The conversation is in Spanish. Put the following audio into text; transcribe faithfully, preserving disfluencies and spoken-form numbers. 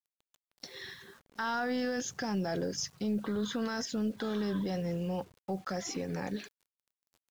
Ha habido escándalos, incluso un asunto de lesbianismo ocasional.